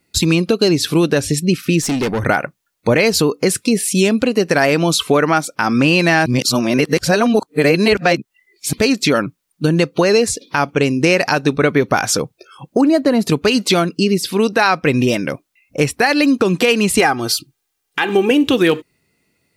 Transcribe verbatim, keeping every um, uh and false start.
conocimiento que disfrutas es difícil de borrar. Por eso es que siempre te traemos formas amenas de Patreon, donde puedes aprender a tu propio paso. Únete a nuestro Patreon y disfruta aprendiendo. Starling, ¿con qué iniciamos? Al momento de